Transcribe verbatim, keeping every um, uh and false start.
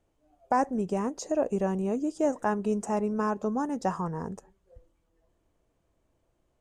بعد میگن چرا ایرانی‌ها یکی از غمگین‌ترین مردمان جهانند؟